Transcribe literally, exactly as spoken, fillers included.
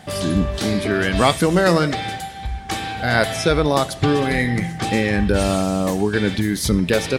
Danger in Rockville, Maryland at Seven Locks Brewing, and uh, we're going to do some guest